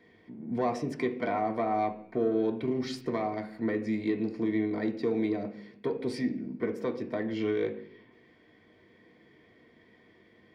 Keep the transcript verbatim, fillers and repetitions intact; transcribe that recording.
vlastnícke práva po družstvách medzi jednotlivými majiteľmi a to, to si predstavte tak, že